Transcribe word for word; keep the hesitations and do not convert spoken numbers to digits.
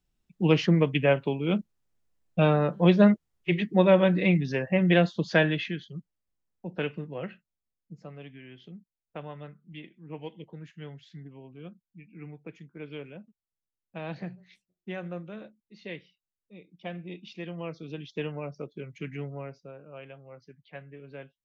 Ulaşım da bir dert oluyor. Ee, o yüzden hibrit model bence en güzeli. Hem biraz sosyalleşiyorsun. O tarafı var. İnsanları görüyorsun. Tamamen bir robotla konuşmuyormuşsun gibi oluyor. Bir remote'da çünkü biraz öyle. Ee, bir yandan da şey e, kendi işlerim varsa, özel işlerim varsa atıyorum çocuğum varsa, ailem varsa, kendi özel